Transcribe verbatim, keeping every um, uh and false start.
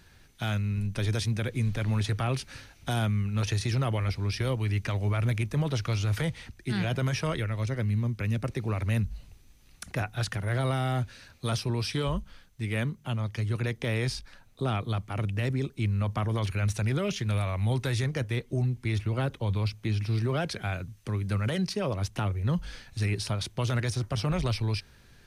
en targetes inter, intermunicipals, um, no sé si és una bona solució. Vull dir que el govern aquí té moltes coses a fer, i lligat mm. amb això hi ha una cosa que a mi m'emprenya particularment, que es carrega la, la solució, diguem, en el que jo crec que és la, la part dèbil, i no parlo dels grans tenidors, sinó de la molta gent que té un pis llogat o dos pisos llogats eh, produït d'una herència o de l'estalvi, no? És a dir, se'ls posen a aquestes persones la solució